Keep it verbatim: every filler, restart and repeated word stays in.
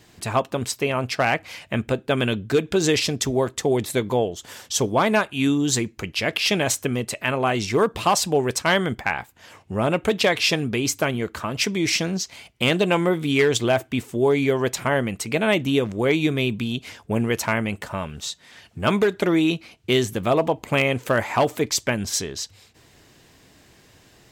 to help them stay on track and put them in a good position to work towards their goals. So why not use a projection estimate to analyze your possible retirement path? Run a projection based on your contributions and the number of years left before your retirement to get an idea of where you may be when retirement comes. Number three is develop a plan for health expenses.